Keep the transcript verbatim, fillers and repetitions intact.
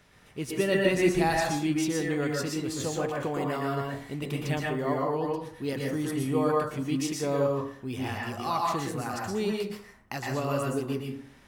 It's been a busy past few weeks here in New York City with so much going on in the contemporary art world. We had Frieze New York a few weeks ago. We had the auctions last week, as well as the Whitney